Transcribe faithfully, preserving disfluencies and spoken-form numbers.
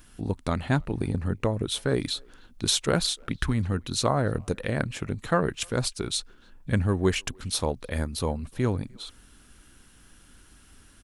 looked unhappily in her daughter's face, distressed between her desire that Anne should encourage Festus and her wish to consult Anne's own feelings.